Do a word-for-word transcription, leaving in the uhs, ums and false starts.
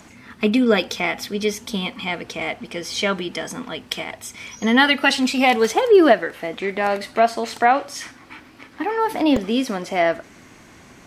I do like cats. We just can't have a cat because Shelby doesn't like cats. And another question she had was, have you ever fed your dogs Brussels sprouts? I don't know if any of these ones have.